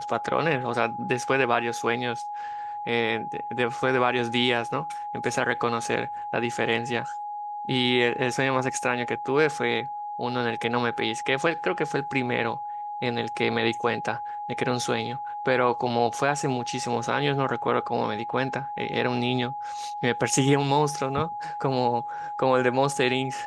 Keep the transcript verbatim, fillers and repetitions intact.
patrones, o sea, después de varios sueños, eh, de- después de varios días, ¿no? Empecé a reconocer la diferencia. Y el, el sueño más extraño que tuve fue uno en el que no me pellizqué. Fue, creo que fue el primero en el que me di cuenta de que era un sueño. Pero como fue hace muchísimos años, no recuerdo cómo me di cuenta. Eh, Era un niño y me perseguía un monstruo, ¿no? Como, como el de Monster inc